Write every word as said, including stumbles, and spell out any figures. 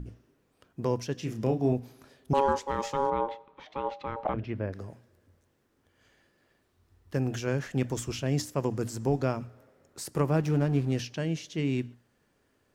bo przeciw Bogu nie można osiągnąć szczęścia prawdziwego. Ten grzech nieposłuszeństwa wobec Boga sprowadził na nich nieszczęście i